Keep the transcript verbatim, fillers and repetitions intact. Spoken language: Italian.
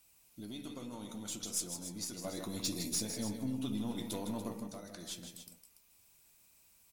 L'evento per noi come associazione, viste le varie coincidenze, è un punto di non ritorno per puntare a crescere.